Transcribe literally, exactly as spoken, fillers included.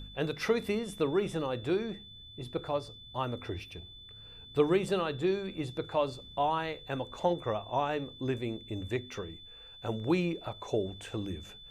And the truth is, the reason I do is because I'm a Christian. The reason I do is because I am a conqueror. I'm living in victory, and we are called to live.